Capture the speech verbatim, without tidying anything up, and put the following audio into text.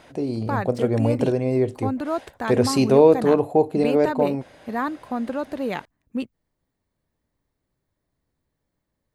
Y encuentro que es muy entretenido y divertido. Pero sí, todo, todos los juegos que tienen que ver con...